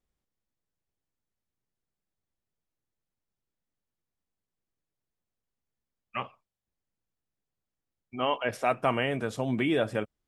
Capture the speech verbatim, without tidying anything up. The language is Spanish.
No, no, exactamente, son vidas y al